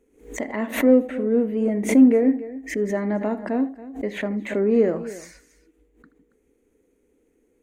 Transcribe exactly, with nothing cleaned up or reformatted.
The Afro-Peruvian singer Susana Baca is from Chorrillos.